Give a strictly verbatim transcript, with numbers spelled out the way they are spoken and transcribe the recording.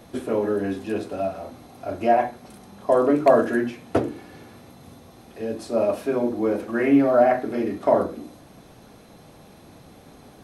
Filter is just a, a G A C carbon cartridge. It's uh, filled with granular activated carbon.